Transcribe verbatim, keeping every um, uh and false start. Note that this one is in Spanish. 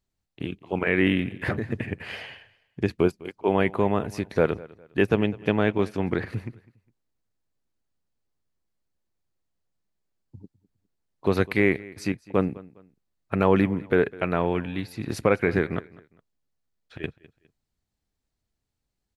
y comer y después de coma y coma. Sí, claro. Ya es también tema de costumbre. Cosa que sí, cuando anabólico, anabólisis es para crecer, ¿no? Sí.